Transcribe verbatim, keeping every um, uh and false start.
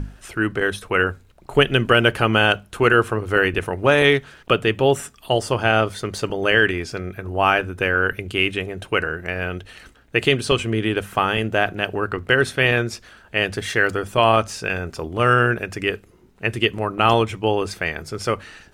through Bear's Twitter. Quentin and Brenda come at Twitter from a very different way, but they both also have some similarities in, in why that they're engaging in Twitter. And they came to social media to find that network of Bears fans and to share their thoughts and to learn and to get and to get more knowledgeable as fans. And so